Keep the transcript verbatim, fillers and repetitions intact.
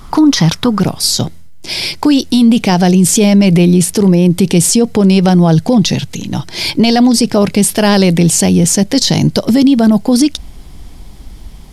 concerto grosso. Qui indicava l'insieme degli strumenti che si opponevano al concertino. Nella musica orchestrale del sei e settecento venivano così